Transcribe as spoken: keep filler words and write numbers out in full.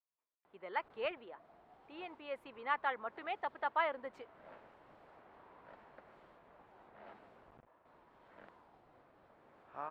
இதெல்லாம் கேள்வியா? டிஎன்பிஎஸ்சி வினாத்தாள் மட்டுமே தப்பு தப்பா இருந்துச்சு.